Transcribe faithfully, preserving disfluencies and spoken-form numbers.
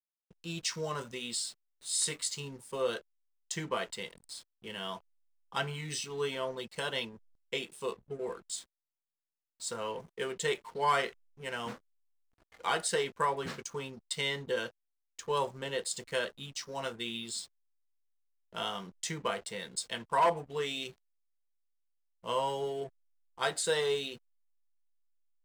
each one of these sixteen foot two by tens, you know. I'm usually only cutting eight foot boards. So it would take quite, you know, I'd say probably between ten to twelve minutes to cut each one of these um, two by tens. And probably, oh, I'd say